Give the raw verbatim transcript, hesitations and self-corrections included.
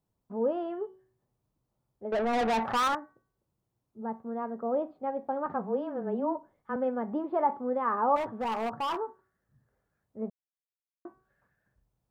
חבויים, לדבר לדעתך, בתמונה המקורית, שני המספרים החבויים הם היו הממדים של התמונה, האורך והרוחב.